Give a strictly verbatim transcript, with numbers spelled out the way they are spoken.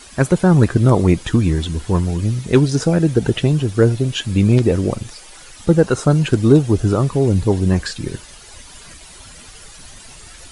As the family could not wait two years before moving, it was decided that the change of residence should be made at once, but that the son should live with his uncle until the next year.